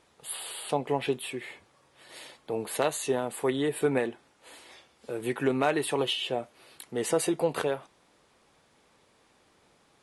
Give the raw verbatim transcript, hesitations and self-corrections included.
s'enclencher dessus. Donc ça c'est un foyer femelle, euh, vu que le mâle est sur la chicha. Mais ça c'est le contraire.